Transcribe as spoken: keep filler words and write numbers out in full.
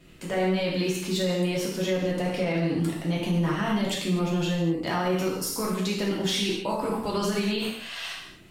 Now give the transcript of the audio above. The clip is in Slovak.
Teda im nie je blízky, že nie sú to žiadne také nejaké naháňačky možno, že, ale je to skôr vždy ten uší okruh podozrivých.